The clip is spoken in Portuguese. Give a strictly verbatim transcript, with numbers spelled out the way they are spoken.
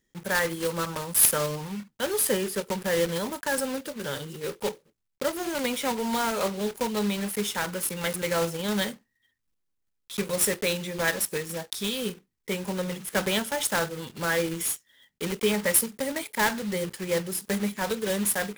compraria uma mansão. Eu não sei se eu compraria nenhuma casa muito grande. Eu co- provavelmente alguma, algum condomínio fechado, assim, mais legalzinho, né? Que você tem de várias coisas. Aqui tem um condomínio que fica bem afastado, mas ele tem até supermercado dentro, e é do supermercado grande, sabe?